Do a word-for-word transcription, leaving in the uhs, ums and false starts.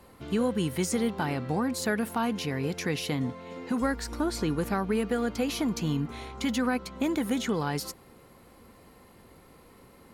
You will be visited by a board-certified geriatrician who works closely with our rehabilitation team to direct individualized